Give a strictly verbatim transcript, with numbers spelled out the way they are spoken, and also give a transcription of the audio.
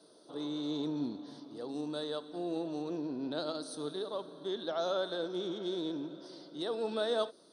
يوم يقوم الناس لرب العالمين يوم يقوم